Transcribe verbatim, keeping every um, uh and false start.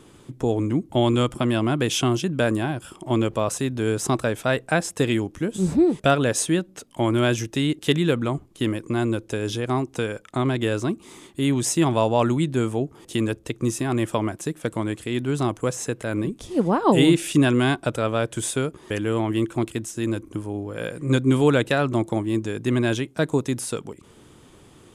Pour nous, on a premièrement ben, changé de bannière. On a passé de Centre Hi-Fi à Stéréo Plus. Mm-hmm. Par la suite, on a ajouté Kelly Leblond, qui est maintenant notre gérante en magasin. Et aussi, on va avoir Louis Deveau, qui est notre technicien en informatique. Fait qu'on a créé deux emplois cette année. OK, wow! Et finalement, à travers tout ça, ben là, on vient de concrétiser notre nouveau, euh, notre nouveau local. Donc, on vient de déménager à côté du Subway.